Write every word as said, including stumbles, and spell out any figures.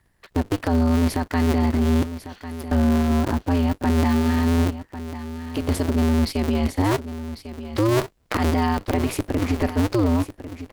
Tapi kalau misalkan dari misalkan uh, apa ya pandangan ya pandangan kita sebagai manusia biasa, itu ada prediksi-prediksi tertentu loh.